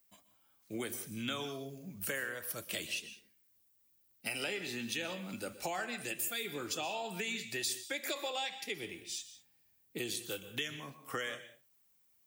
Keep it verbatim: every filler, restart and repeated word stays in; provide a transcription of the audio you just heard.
with no verification. And ladies and gentlemen, the party that favors all these despicable activities is the Democrat